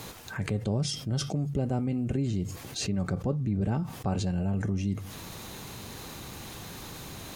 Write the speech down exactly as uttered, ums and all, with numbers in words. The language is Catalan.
Aquest os no és completament rígid, sinó que pot vibrar per generar el rugit.